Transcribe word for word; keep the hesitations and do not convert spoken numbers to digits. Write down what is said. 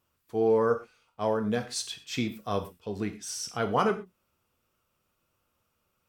for our next chief of police. I want to